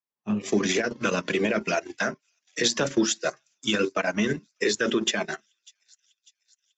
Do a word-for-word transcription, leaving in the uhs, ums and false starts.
El forjat de la primera planta és de fusta i el parament és de totxana.